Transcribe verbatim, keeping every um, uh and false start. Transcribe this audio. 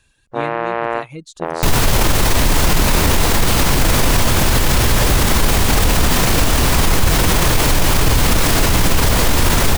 The enemy with their heads to the side.